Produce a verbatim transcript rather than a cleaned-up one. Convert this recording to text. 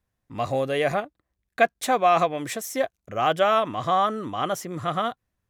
महोदयः, कच्छवाहवंशस्य राजा महान् मानसिंहः